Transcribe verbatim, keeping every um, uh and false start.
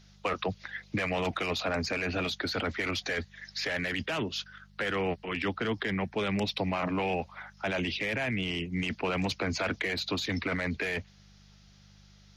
puerto, de modo que los aranceles a los que se refiere usted sean evitados. Pero yo creo que no podemos tomarlo a la ligera ni, ni podemos pensar que esto simplemente